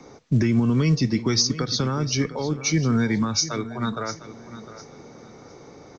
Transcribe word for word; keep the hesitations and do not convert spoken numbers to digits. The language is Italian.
Dei monumenti di questi personaggi oggi non è rimasta alcuna traccia.